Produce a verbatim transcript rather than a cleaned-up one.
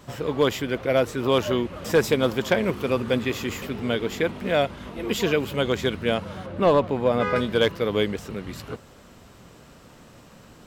Ogłosił deklarację, złożył sesję nadzwyczajną, która odbędzie się siódmego sierpnia i myślę, że ósmego sierpnia nowa powołana pani dyrektor obejmie stanowisko.